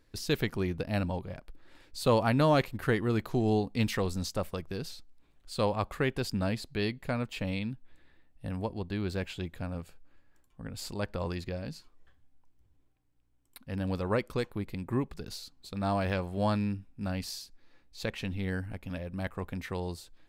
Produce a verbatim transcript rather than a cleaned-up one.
specifically the animal gap. So I know I can create really cool intros and stuff like this. So I'll create this nice big kind of chain, and what we'll do is actually kind of, we're going to select all these guys, and then with a right click we can group this. So now I have one nice section here. I can add macro controls